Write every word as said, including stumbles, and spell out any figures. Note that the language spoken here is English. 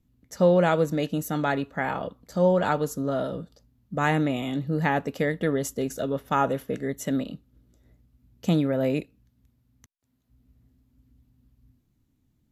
told I was making somebody proud, told I was loved by a man who had the characteristics of a father figure to me. Can you relate?